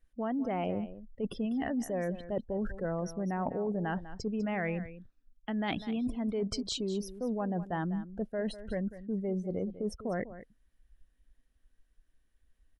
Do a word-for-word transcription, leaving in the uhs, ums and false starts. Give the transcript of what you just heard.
One day, the king observed that both girls were now old enough to be married, and that he intended to choose for one of them the first prince who visited his court.